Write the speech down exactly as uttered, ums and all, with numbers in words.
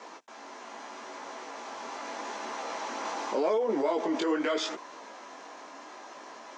Hello and welcome to Industrial.